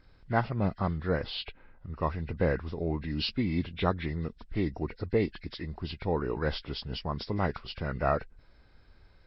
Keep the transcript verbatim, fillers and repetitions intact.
Latimer undressed and got into bed with all due speed, judging that the pig would abate its inquisitorial restlessness once the light was turned out.